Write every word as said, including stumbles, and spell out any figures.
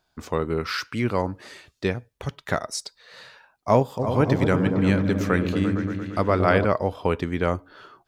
Folge Spielraum, der Podcast. Auch heute wieder mit mir, dem Frankie, aber leider auch heute wieder